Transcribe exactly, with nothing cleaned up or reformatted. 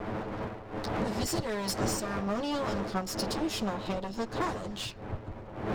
The visitor is the ceremonial and constitutional head of the college.